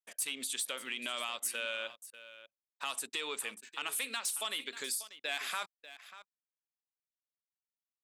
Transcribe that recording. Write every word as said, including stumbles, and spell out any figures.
teams just don't really know how to how to deal with him. And I think that's funny because there have